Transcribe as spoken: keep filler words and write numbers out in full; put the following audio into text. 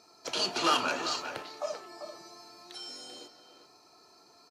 Plumbers.